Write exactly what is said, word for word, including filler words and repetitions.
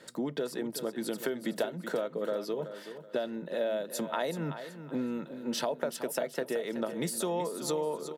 ist gut, dass eben zum Beispiel so ein Film wie Dunkirk oder so dann äh, zum einen einen Schauplatz gezeigt hat, der eben noch nicht so, so